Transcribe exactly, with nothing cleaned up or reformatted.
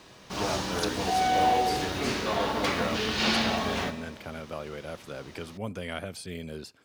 and then kind of evaluate after that. Because one thing I have seen is